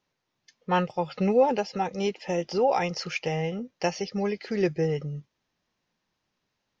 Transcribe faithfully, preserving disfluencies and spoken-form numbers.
Man braucht nur das Magnetfeld so einzustellen, dass sich Moleküle bilden.